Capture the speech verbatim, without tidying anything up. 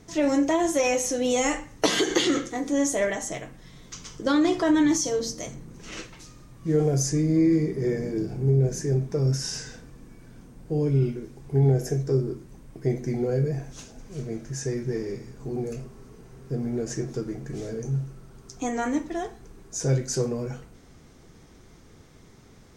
Preguntas de su vida antes de ser bracero. ¿Dónde y cuándo nació usted? Yo nací en mil novecientos o el mil novecientos veintinueve, el veintiséis de junio de mil novecientos veintinueve, ¿no? ¿En dónde, perdón? Sarix, Sonora.